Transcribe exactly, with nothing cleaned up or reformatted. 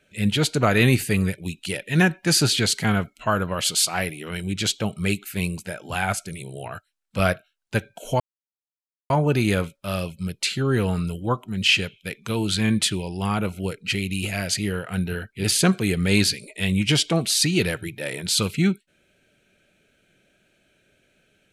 in just about anything that we get. And that this is just kind of part of our society. I mean, we just don't make things that last anymore. But the quality of, of material and the workmanship that goes into a lot of what J D has here under is simply amazing. And you just don't see it every day. And so if you